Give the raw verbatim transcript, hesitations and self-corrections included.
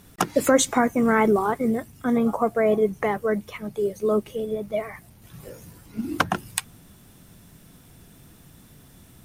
The first park and ride lot in unincorporated Brevard County is located there.